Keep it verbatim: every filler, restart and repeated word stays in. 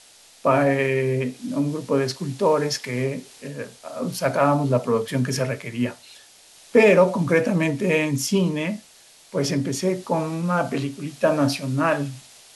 pa eh, un grupo de escultores que, eh, sacábamos la producción que se requería. Pero concretamente en cine, pues empecé con una peliculita nacional